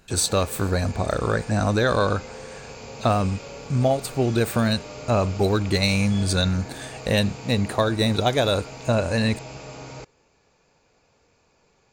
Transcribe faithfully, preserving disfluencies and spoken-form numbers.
stuff for Vampire right now. There are um, multiple different uh, board games and and and card games. I got a uh, an